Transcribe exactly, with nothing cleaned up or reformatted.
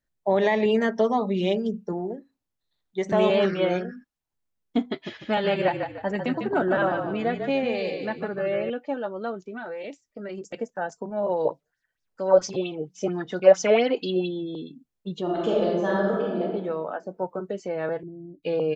Hola Lina, ¿todo bien? ¿Y tú? Yo he estado muy Bien, bien. bien, me alegra. Hace tiempo que no hablaba. Mira que me acordé de lo que hablamos la última vez, que me dijiste que estabas como, como sin, sin mucho que hacer y, y yo me quedé pensando porque mira que yo hace poco empecé a ver